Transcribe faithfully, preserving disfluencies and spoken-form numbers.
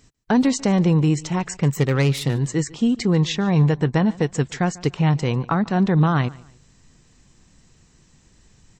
Understanding these tax considerations is key to ensuring that the benefits of trust decanting aren't undermined.